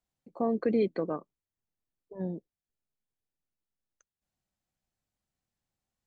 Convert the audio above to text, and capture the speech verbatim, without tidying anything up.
コンクリートが。うん。